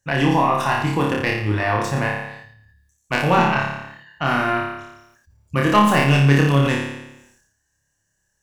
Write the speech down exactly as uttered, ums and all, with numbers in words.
อายุของอาคารที่ควรจะเป็นอยู่แล้วใช่ไหมหมายความว่าอ่ามันจะต้องใส่เงินไปจำนวนหนึ่ง